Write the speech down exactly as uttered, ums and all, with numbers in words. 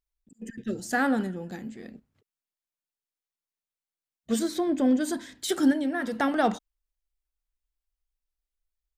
就走散了那种感觉。不是送终，就是就可能你们俩就当不了朋